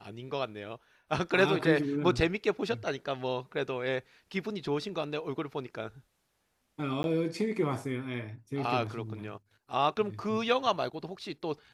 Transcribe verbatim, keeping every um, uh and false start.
아닌 것 같네요. 아 그래도 아, 이제 그러시구나. 뭐 재밌게 보셨다니까 뭐 그래도 예, 기분이 좋으신 것 같네요. 얼굴을 보니까. 어, 어, 재밌게 봤어요. 예, 재밌게 아 봤습니다. 그렇군요. 아 그럼 예. 그 영화 말고도 혹시 또